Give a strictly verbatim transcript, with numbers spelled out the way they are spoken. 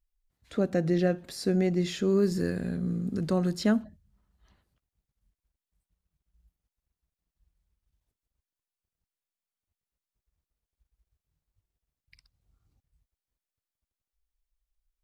Toi, tu as déjà semé des choses, hem, dans le tien?